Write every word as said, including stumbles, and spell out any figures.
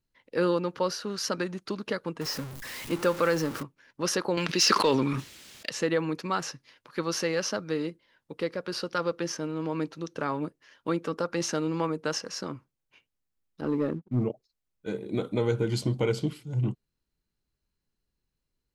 Eu não posso saber de tudo que aconteceu. Então, por exemplo, você como um psicólogo, seria muito massa, porque você ia saber o que é que a pessoa estava pensando no momento do trauma, ou então tá pensando no momento da sessão, tá ligado? Nossa. É, na, na verdade, isso me parece um inferno.